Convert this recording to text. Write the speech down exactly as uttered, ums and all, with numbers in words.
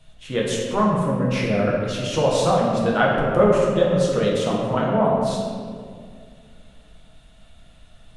She had sprung from her chair as she saw signs that I proposed to demonstrate some of my wants.